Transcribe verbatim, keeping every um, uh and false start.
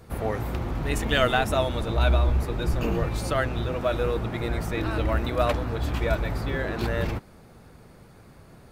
Fourth. Basically, our last album was a live album, so this one we're starting little by little the beginning stages of our new album, which should be out next year, and then